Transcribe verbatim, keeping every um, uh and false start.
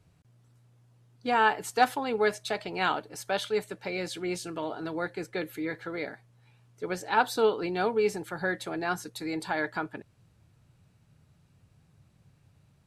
Yeah, it's definitely worth checking out, especially if the pay is reasonable and the work is good for your career. There was absolutely no reason for her to announce it to the entire company.